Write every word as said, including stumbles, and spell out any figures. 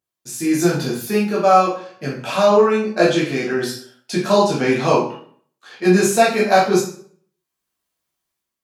season to think about empowering educators to cultivate hope. In this second episode,